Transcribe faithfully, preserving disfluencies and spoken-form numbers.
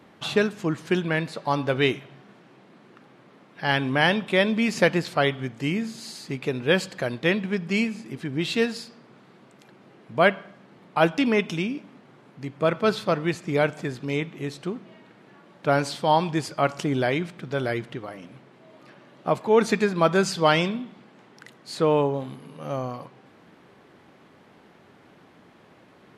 partial fulfillments on the way. And man can be satisfied with these, he can rest content with these if he wishes, but ultimately the purpose for which the earth is made is to transform this earthly life to the life divine. Of course, it is mother's wine, so uh,